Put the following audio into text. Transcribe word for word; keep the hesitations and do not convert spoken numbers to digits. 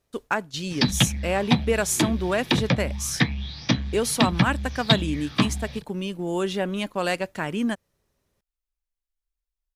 há dias. É a liberação do F G T S. Eu sou a Marta Cavalini e quem está aqui comigo hoje é a minha colega Karina